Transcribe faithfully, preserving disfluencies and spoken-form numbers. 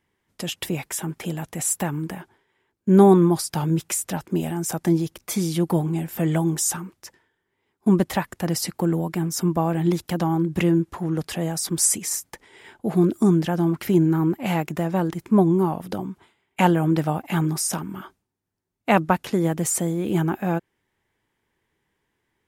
ytterst tveksam till att det stämde. Någon måste ha mixtrat med den så att den gick tio gånger för långsamt. Hon betraktade psykologen som bar en likadan brun polotröja som sist, och hon undrade om kvinnan ägde väldigt många av dem, eller om det var en och samma. Ebba kliade sig i ena ögat.